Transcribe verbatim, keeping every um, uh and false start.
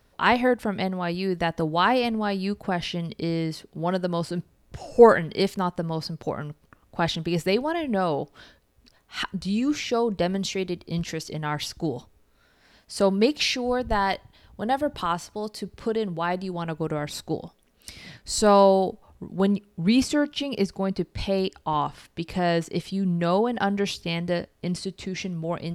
I heard from N Y U that the why N Y U question is one of the most important, if not the most important question, because they want to know, how, do you show demonstrated interest in our school? So make sure that whenever possible to put in, why do you want to go to our school? So when researching is going to pay off, because if you know and understand the institution more in